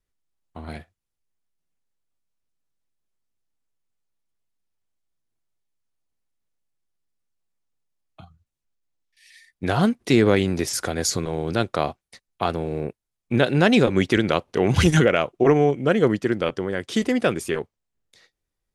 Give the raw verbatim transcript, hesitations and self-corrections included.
はい。なんて言えばいいんですかね、その、なんか、あの、な、何が向いてるんだって思いながら、俺も何が向いてるんだって思いながら聞いてみたんですよ。